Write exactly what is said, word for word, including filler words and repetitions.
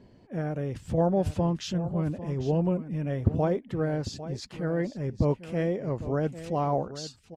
at a formal function when a woman in a white dress is carrying a bouquet of red flowers.